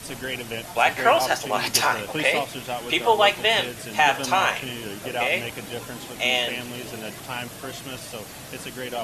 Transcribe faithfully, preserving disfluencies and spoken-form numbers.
It's a great event. Black Girls has a lot of time, okay? People like them have time, get out and make a difference with their families and a time Christmas, so it's a great opportunity.